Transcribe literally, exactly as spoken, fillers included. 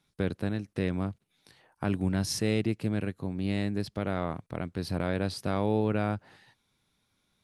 experta en el tema, alguna serie que me recomiendes para, para empezar a ver hasta ahora.